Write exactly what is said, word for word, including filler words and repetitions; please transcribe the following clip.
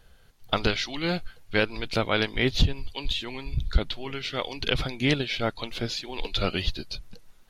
An der Schule werden mittlerweile Mädchen und Jungen katholischer und evangelischer Konfession unterrichtet.